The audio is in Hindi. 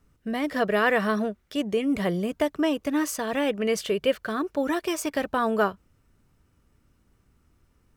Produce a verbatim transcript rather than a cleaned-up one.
मैं घबरा रहा हूँ कि दिन ढलने तक मैं इतना सारा एडमिनिस्ट्रेटिव काम पूरा कैसे कर पाऊँगा।